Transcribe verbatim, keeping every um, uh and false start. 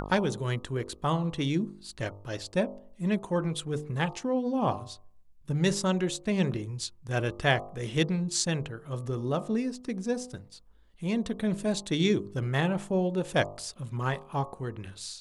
I was going to expound to you, step by step, in accordance with natural laws, the misunderstandings that attack the hidden center of the loveliest existence, and to confess to you the manifold effects of my awkwardness.